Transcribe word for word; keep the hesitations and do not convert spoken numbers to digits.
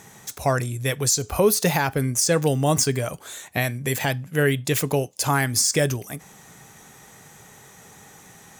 party that was supposed to happen several months ago, and they've had very difficult times scheduling.